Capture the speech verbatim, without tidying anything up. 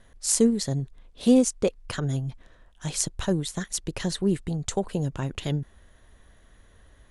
Susan, here's Dick coming. I suppose that's because we've been talking about him."